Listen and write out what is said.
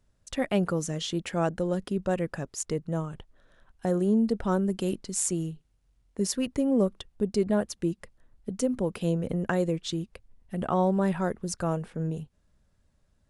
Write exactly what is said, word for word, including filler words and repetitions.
Her ankles as she trod the lucky buttercups did nod. I leaned upon the gate to see. The sweet thing looked, but did not speak. A dimple came in either cheek, and all my heart was gone from me.